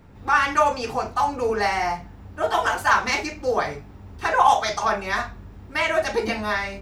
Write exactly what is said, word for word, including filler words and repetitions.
บ้านโดมีคนต้องดูแลโดต้องรักษาแม่ที่ป่วยถ้าโดออกไปตอนเนี้ยแม่โดจะเป็นยังไง